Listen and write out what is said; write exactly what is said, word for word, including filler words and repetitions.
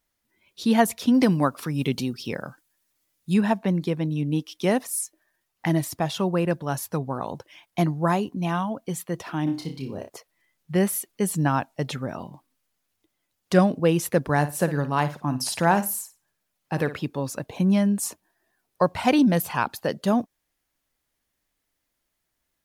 He has kingdom work for you to do here. You have been given unique gifts and a special way to bless the world, and right now is the time to do it. This is not a drill. Don't waste the breaths of your life on stress, other people's opinions, or petty mishaps that don't